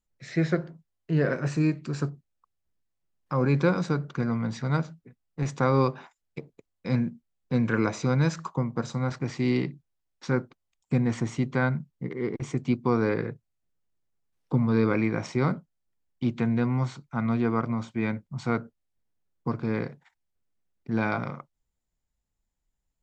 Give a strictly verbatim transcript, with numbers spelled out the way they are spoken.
Sí, o sea, y así, o sea, ahorita, o sea, que lo mencionas, he estado e- en, en relaciones con personas que sí, o sea, que necesitan eh, ese tipo de, como de validación y tendemos a no llevarnos bien, o sea, porque la,